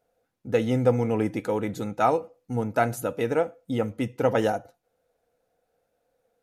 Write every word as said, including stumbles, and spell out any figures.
De llinda monolítica horitzontal, muntants de pedra i ampit treballat.